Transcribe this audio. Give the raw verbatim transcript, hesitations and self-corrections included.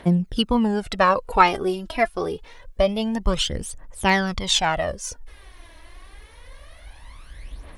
and people moved about quietly and carefully, bending the bushes, silent as shadows.